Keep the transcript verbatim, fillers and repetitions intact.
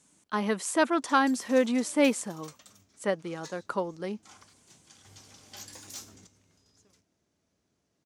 I have several times heard you say so, said the other coldly.